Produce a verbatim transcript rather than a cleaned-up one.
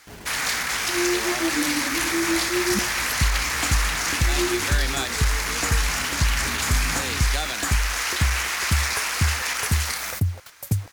Thank you very much. Please, Governor.